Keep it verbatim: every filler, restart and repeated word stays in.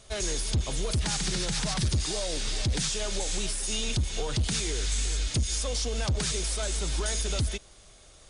Of what's happening across the globe and share what we see or hear. Social networking sites have granted us the